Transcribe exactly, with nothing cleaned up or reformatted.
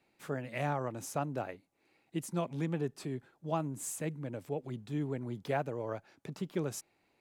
for an hour on a Sunday. It's not limited to one segment of what we do when we gather or a particular